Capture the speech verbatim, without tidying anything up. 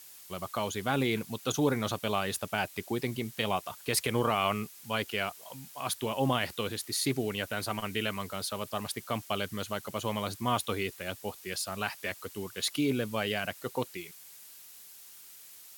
oleva kausi väliin, mutta suurin osa pelaajista päätti kuitenkin pelata. Kesken uraa on vaikea astua omaehtoisesti sivuun, ja tämän saman dilemman kanssa ovat varmasti kamppailleet myös vaikkapa suomalaiset maastohiihtäjät pohtiessaan lähteäkö Tour de Skille vai jäädäkö kotiin.